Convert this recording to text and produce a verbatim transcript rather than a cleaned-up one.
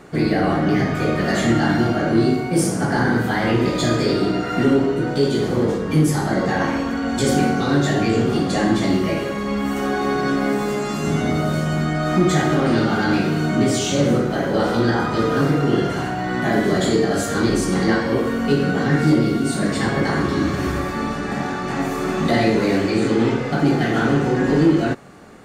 जवाब में हत्थे प्रदर्शनकारियों पर हुई इस अकारण फायरिंग के चलते ही लोग उत्तेजित हो हिंसा पर उतर आए, जिसमें पांच अंग्रेजों की जान चली गई। कुचाटोड़ियावाला में मिस शेरवुड पर हुआ हमला दुर्भाग्यपूर्ण था, परंतु अचेत अवस्था में इस महिला को एक भारतीय ने की सुरक्षा प्रदान की। डरे हुए अंग्रेजों ने अपने परिवारों को गोविंदगढ़